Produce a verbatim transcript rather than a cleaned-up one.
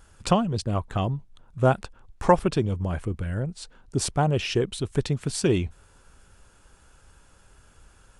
Time is now come that, profiting of my forbearance, the Spanish ships are fitting for sea.